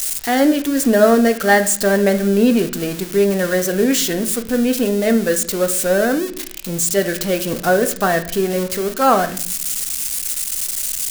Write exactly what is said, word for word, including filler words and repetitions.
and it was known that Gladstone meant immediately to bring in a resolution for permitting members to affirm, instead of taking oath by appealing to a god.